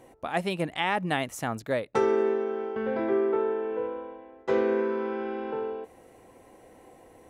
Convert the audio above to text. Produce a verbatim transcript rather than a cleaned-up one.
But I think an add ninth sounds great.